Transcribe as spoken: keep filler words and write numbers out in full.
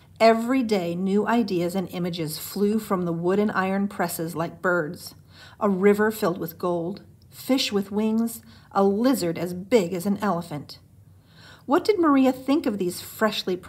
Every day, new ideas and images flew from the wood and iron presses like birds. A river filled with gold, fish with wings, a lizard as big as an elephant. What did Maria think of these freshly